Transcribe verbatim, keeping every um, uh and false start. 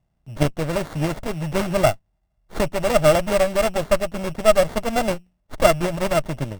ଯେତେବେଳେ ସିଏସ୍କେ ବିଜୟୀ ହେଲା ସେତେବେଳେ ହଳଦିଆ ରଙ୍ଗର ପୋଷାକ ପିନ୍ଧିଥିବା ଦର୍ଶକମାନେ ଷ୍ଟାଡିୟମରେ ନାଚୁଥିଲେ।